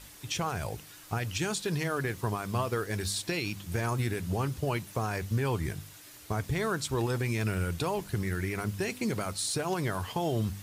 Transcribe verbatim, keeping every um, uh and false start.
child. I just inherited from my mother an estate valued at one point five million dollars. My parents were living in an adult community, and I'm thinking about selling our home